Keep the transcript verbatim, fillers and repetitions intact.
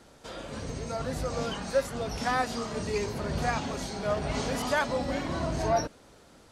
You know, this is a little, just a little casual you did for the Kappas, you know. This Kappa week.